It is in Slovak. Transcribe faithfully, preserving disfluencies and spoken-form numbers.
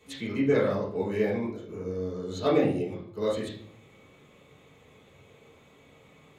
liberál poviem, e, zamením klasický